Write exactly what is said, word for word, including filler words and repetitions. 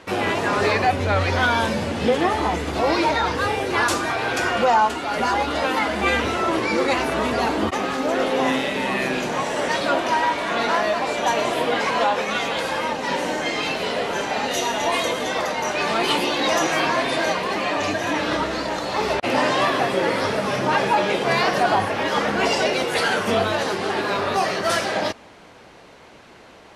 Stand up, Zoe. Um, yeah. Oh, yeah. Well, that one's going to be, we're going to have to do that one.